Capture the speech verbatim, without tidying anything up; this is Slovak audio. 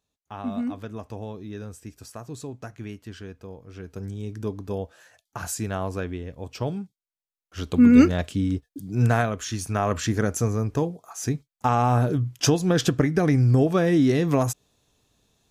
a, mm-hmm. a vedľa toho jeden z týchto statusov, tak viete, že je to, že je to niekto, kto asi naozaj vie o čom, že to bude mm-hmm. nejaký najlepší z najlepších recenzentov asi. A čo sme ešte pridali nové je vlastne